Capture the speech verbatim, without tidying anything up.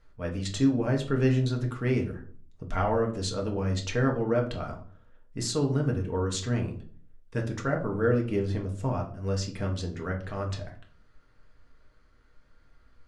By these two wise provisions of the Creator, the power of this otherwise terrible reptile is so limited or restrained that the trapper rarely gives him a thought unless he comes in direct contact.